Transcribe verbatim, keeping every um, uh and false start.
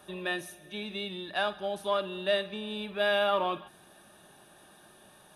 المسجد الأقصى الذي بارك